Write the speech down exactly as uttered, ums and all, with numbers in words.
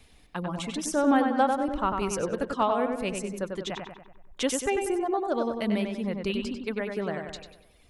I want you to sew my lovely poppies over the collar and facings of the jacket, just spacing them a little and making a dainty irregularity.